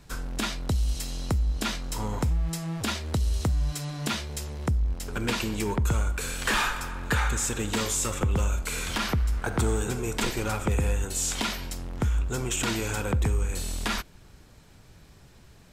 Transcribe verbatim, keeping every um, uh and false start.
Uh. I'm making you a cock. Consider yourself in luck. I do it, let me take it off your hands. Let me show you how to do it.